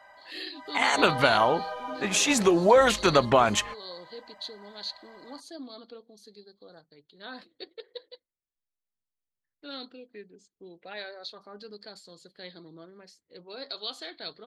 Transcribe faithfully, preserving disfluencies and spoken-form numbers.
Annabelle? She's the worst of the bunch. Repetindo, acho que uma semana para eu conseguir decorar. Não, Pepe, desculpa. Ai, eu acho uma falta de educação você ficar errando o nome, mas eu vou, eu vou acertar, eu prometo.